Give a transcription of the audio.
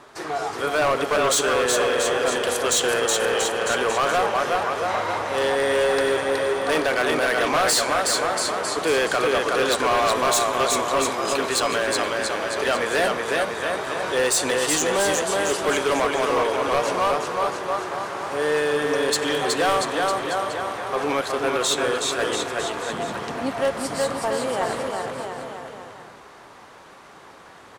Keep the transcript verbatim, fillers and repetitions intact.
Βέβαια ο αντίπαλος ήταν και αυτός σε καλή ομάδα. Δεν ήταν καλή μέρα για μας, ούτε καλό το αποτέλεσμα βάσει του πρώτου χρόνου που κερδίσαμε τρία μηδέν. Συνεχίζουμε, πολύ δρόμο ακόμα το πρωτάθλημα. Σκληρή δουλειά, θα δούμε μέχρι το τέλος τι θα γίνει. Είναι η πρώτη ισοπαλία.